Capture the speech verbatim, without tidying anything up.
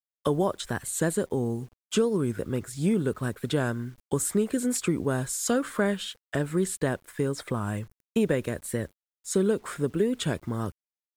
A watch that says it all. Jewelry that makes you look like the gem. Or sneakers and streetwear so fresh, every step feels fly. eBay gets it. So look for the blue check mark